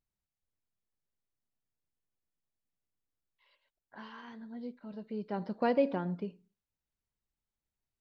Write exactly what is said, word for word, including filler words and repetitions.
Ah, non me lo ricordo più di tanto. Quale dei tanti?